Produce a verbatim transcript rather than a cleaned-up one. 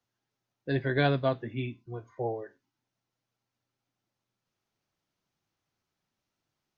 Then he forgot about the heat and went forward.